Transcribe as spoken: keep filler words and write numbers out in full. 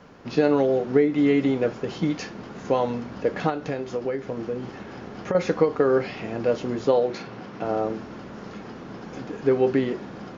general radiating of the heat from the contents away from the pressure cooker, and as a result um, there will be